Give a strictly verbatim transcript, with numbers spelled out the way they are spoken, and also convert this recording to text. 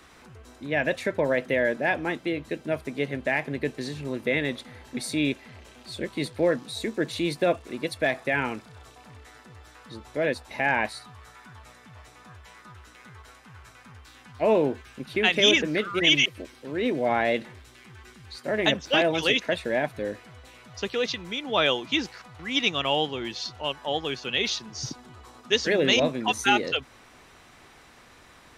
Yeah, that triple right there, that might be good enough to get him back in a good positional advantage. We see Cirque's board super cheesed up. He gets back down. His threat has passed. Oh, and Q K with the mid-game three wide. Starting and to pile on some pressure after. Circulation, meanwhile, he's greeting on all those on all those donations. This really may loving to see it. To...